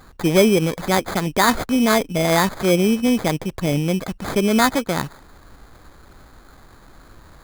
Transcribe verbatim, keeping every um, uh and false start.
Today it looks like some ghastly nightmare after an evening's entertainment at the cinematograph.